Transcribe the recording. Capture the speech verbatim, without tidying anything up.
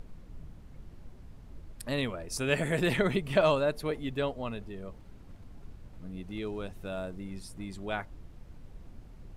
Anyway, so there, there we go. That's what you don't want to do when you deal with uh, these these whack